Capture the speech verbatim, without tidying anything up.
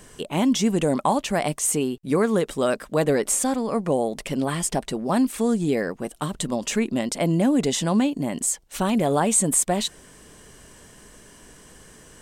And Juvederm Ultra X C. Your lip look, whether it's subtle or bold, can last up to one full year with optimal treatment and no additional maintenance. Find a licensed specialist.